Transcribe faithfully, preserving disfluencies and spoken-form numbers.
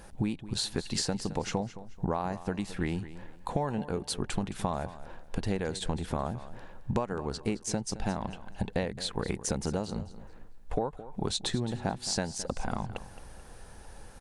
Wheat was fifty cents a bushel, rye thirty-three, corn and oats were twenty-five, potatoes twenty-five, butter was eight cents a pound, and eggs were eight cents a dozen. Pork was two and a half cents a pound.